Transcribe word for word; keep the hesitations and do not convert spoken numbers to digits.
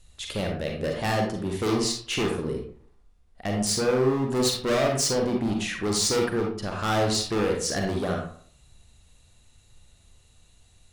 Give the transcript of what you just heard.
camping that had to be faced cheerfully, and so this broad sandy beach was sacred to high spirits and the young.